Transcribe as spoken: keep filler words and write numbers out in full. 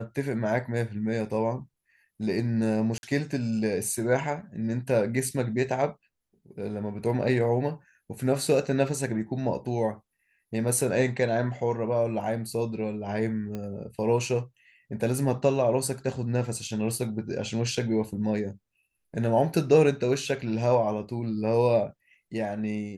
اتفق معاك مية في المية طبعا. لان مشكلة ال- السباحة ان انت جسمك بيتعب لما بتعوم اي عومة، وفي نفس الوقت نفسك بيكون مقطوع. يعني مثلا ايا كان عايم حرة بقى ولا عايم صدر ولا عايم آه، فراشة، انت لازم هتطلع راسك تاخد نفس عشان راسك بت... عشان وشك بيبقى في المية. انما عومة الظهر انت وشك للهوا على طول، اللي هو يعني